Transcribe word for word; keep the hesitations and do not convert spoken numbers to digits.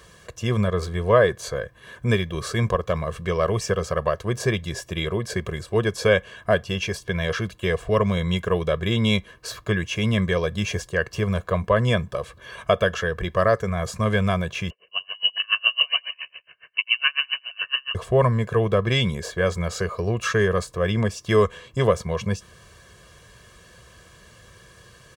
активно развивается. Наряду с импортом в Беларуси разрабатываются, регистрируются и производятся отечественные жидкие формы микроудобрений с включением биологически активных компонентов, а также препараты на основе наночастиц. Форм микроудобрений связана с их лучшей растворимостью и возможностью